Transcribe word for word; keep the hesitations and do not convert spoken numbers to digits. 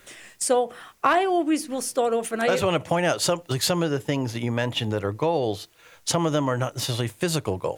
So I always will start off, and I, I just want to point out some like some of the things that you mentioned that are goals. Some of them are not necessarily physical goals.